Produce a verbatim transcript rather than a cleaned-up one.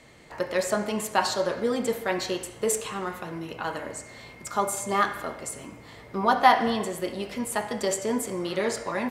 But there's something special that really differentiates this camera from the others. It's called snap focusing. And what that means is that you can set the distance in meters or in